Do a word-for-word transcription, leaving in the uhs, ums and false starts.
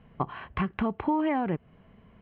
닥터 포 헤어랩